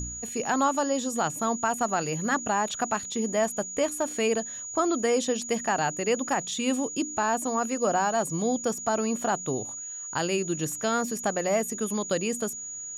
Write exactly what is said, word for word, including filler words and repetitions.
A nova legislação passa a valer na prática a partir desta terça-feira, quando deixa de ter caráter educativo e passam a vigorar as multas para o infrator. A lei do descanso estabelece que os motoristas